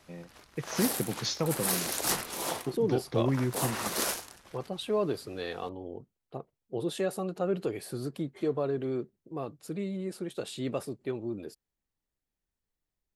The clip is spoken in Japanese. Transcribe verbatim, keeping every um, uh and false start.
ええ、釣りって僕したことないんですけど、そうですか。ど、どういう感じですか？私はですね、あの、たお寿司屋さんで食べるとき、スズキって呼ばれる、まあ、釣りする人はシーバスって呼ぶんです。